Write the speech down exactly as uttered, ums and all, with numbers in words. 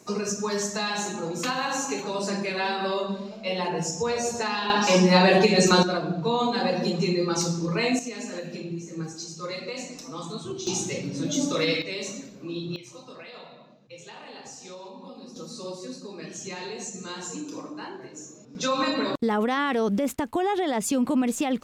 Son respuestas improvisadas, que todos han quedado en la respuesta, en a ver quién es más bravucón, a ver quién tiene más ocurrencias, a ver quién dice más chistoretes. No, no es un chiste, no son chistoretes, ni, ni es cotorreo. Es la relación con nuestros socios comerciales más importantes. Yo me pregunto. Laura Aro destacó la relación comercial